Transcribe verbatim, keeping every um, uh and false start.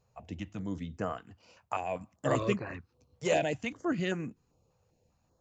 to get the movie done. Um, and oh, I think, okay. yeah, and I think for him,